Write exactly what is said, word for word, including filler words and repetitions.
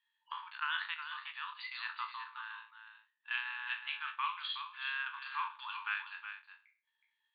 goed aangeeft wat hij wil. Dus hij zegt dan van, uh, uh, ik ben boos, uh, want de vogel is buiten.